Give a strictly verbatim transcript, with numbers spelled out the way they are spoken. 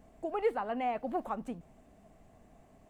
กูไม่ได้สารแหน่กูพูดความจริง